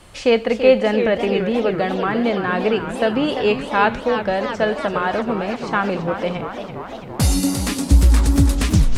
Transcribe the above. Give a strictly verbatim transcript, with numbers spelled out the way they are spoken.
क्षेत्र के जनप्रतिनिधि व गणमान्य नागरिक सभी एक साथ होकर चल समारोह में शामिल होते हैं।